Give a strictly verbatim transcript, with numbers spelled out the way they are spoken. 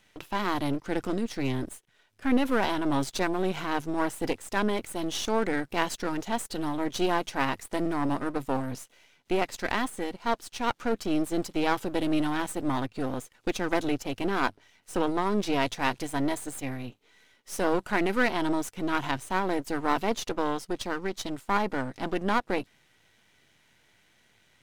fat and critical nutrients. Carnivora animals generally have more acidic stomachs and shorter gastrointestinal or G I tracts than normal herbivores. The extra acid helps chop proteins into the alphabet amino acid molecules, which are readily taken up, so a long G I tract is unnecessary. So, carnivora animals cannot have salads or raw vegetables, which are rich in fiber and would not break